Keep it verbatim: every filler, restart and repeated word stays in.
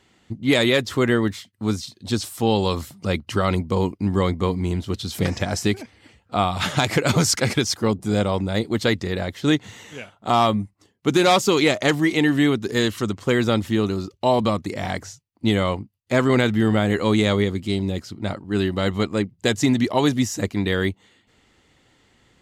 Yeah, you had Twitter, which was just full of like drowning boat and rowing boat memes, which was fantastic. uh, I could I was I could have scrolled through that all night, which I did actually. Yeah. Um, but then also, yeah, every interview with the, uh, for the players on field, it was all about the Ags. You know, everyone had to be reminded, oh yeah, we have a game next. Not really reminded, but like that seemed to be always be secondary.